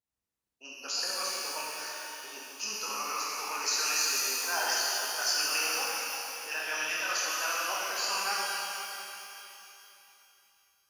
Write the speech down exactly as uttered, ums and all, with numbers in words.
Un tercer paciente con un quinto pronóstico con lesiones graves, estás en riesgo. De la camioneta resultaron dos personas